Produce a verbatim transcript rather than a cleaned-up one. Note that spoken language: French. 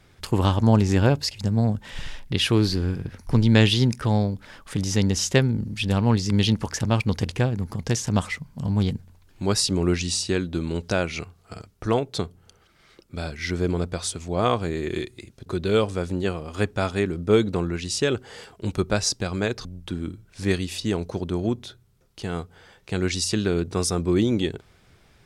On trouve rarement les erreurs, parce qu'évidemment, les choses qu'on imagine quand on fait le design d'un système, généralement, on les imagine pour que ça marche dans tel cas, et donc en test, ça marche en moyenne. Moi, si mon logiciel de montage euh, plante, bah, je vais m'en apercevoir et, et le codeur va venir réparer le bug dans le logiciel. On ne peut pas se permettre de vérifier en cours de route qu'un, qu'un logiciel dans un Boeing